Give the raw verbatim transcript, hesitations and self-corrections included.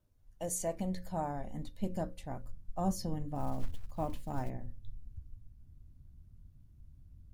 A second car and pickup truck, also involved, caught fire.